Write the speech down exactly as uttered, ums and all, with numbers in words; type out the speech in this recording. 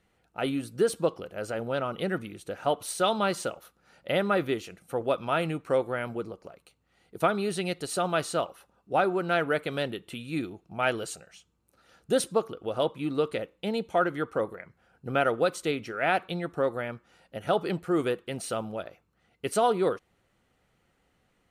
I used this booklet as I went on interviews to help sell myself and my vision for what my new program would look like. If I'm using it to sell myself, why wouldn't I recommend it to you, my listeners? This booklet will help you look at any part of your program, no matter what stage you're at in your program, and help improve it in some way. It's all yours.